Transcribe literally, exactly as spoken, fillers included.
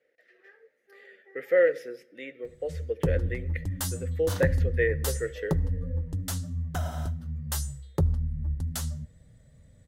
References lead when possible to a link to the full text of the literature.